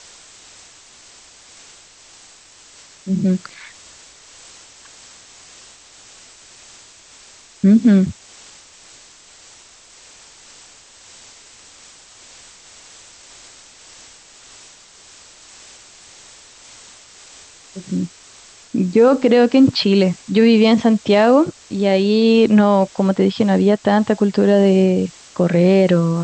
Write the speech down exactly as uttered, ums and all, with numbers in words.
Ujú, ujú. Ujú. Yo creo que en Chile. Yo vivía en Santiago y ahí no, como te dije, no había tanta cultura de correr o